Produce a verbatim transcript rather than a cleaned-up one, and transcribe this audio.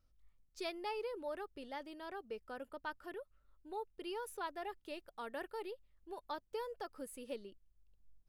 ଚେନ୍ନାଇରେ ମୋର ପିଲାଦିନର ବେକର୍‌ଙ୍କ ପାଖରୁ ମୋ ପ୍ରିୟ ସ୍ୱାଦର କେକ୍ ଅର୍ଡର୍ କରି ମୁଁ ଅତ୍ୟନ୍ତ ଖୁସି ହେଲି।